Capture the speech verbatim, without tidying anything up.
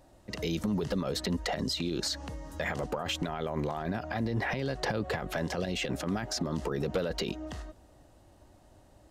even with the most intense use. They have a brushed nylon liner and inhaler toe cap ventilation for maximum breathability.